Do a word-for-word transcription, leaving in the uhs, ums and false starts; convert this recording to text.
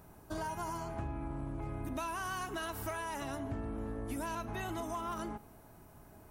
Goodbye, my friend. You have been the one.